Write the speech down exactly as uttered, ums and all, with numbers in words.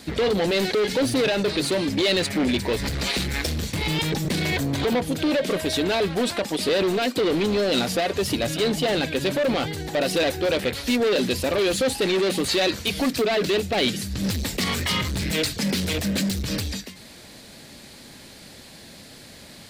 en todo momento, considerando que son bienes públicos. Como futuro profesional busca poseer un alto dominio en las artes y la ciencia en la que se forma, para ser actor efectivo del desarrollo sostenido social y cultural del país.